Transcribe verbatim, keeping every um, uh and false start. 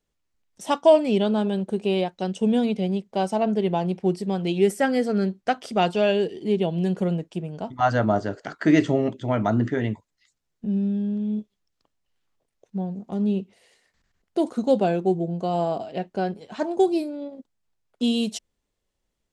사건이 일어나면 그게 약간 조명이 되니까 사람들이 많이 보지만 내 일상에서는 딱히 마주할 일이 없는 그런 느낌인가? 맞아, 맞아. 딱 그게 정, 정말 맞는 표현인 것 음, 그만. 아니, 또 그거 말고 뭔가 약간 한국인이